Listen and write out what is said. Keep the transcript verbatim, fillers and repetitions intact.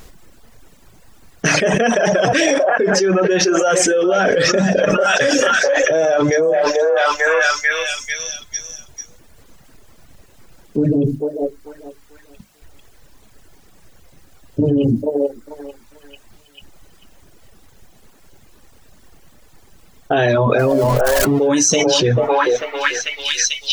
O tio não deixa usar celular. É, o meu, é o meu, é o meu, é o meu, é o meu. Ah, é um, é um, é um bom incentivo.